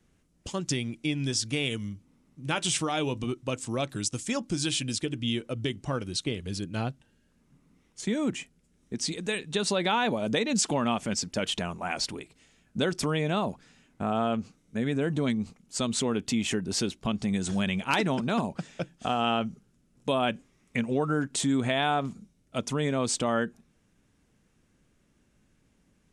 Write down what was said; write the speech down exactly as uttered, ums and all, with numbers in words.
punting in this game, not just for Iowa but, but for Rutgers. The field position is going to be a big part of this game, is it not? It's huge. It's just like Iowa. They didn't score an offensive touchdown last week. They're three and oh. Uh, maybe they're doing some sort of T-shirt that says punting is winning. I don't know. uh, but in order to have a three and oh start,